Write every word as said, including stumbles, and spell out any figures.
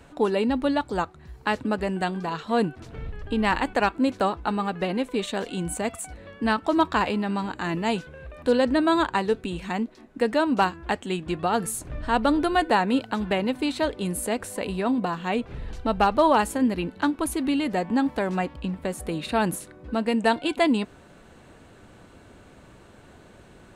kulay na bulaklak at magandang dahon. Ina-attract nito ang mga beneficial insects na kumakain ng mga anay, tulad ng mga alupihan, gagamba at ladybugs. Habang dumadami ang beneficial insects sa iyong bahay, mababawasan rin ang posibilidad ng termite infestations. Magandang itanim